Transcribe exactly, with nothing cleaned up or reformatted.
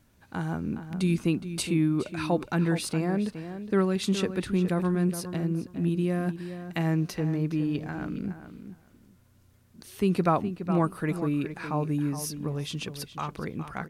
Um, um, do you think do you to, think to help understand, understand the relationship, the relationship between governments, between governments and, and media, media and to and maybe, to maybe um, um, think about, think about more critically, more critically how these, how these relationships, relationships operate in practice?